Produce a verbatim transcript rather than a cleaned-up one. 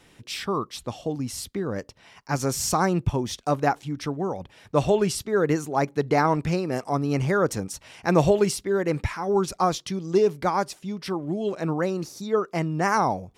Church, the Holy Spirit, as a signpost of that future world. The Holy Spirit is like the down payment on the inheritance, and the Holy Spirit empowers us to live God's future rule and reign here and now.